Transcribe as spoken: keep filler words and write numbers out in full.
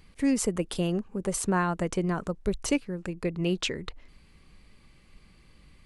"True," said the king, with a smile that did not look particularly good-natured.